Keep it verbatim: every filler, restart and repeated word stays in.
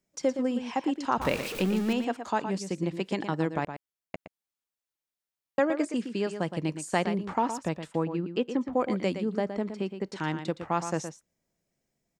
heavy topic, and you may have caught your significant other by surrogacy feels like an exciting prospect for you. It's important that you let them take the time to process